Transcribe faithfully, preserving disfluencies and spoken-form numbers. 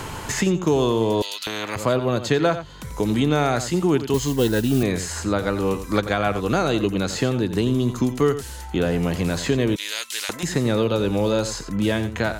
cinco de Rafael Bonachela combina cinco virtuosos bailarines, la, gal- la galardonada iluminación de Damien Cooper y la imaginación y habilidad de la diseñadora de modas Bianca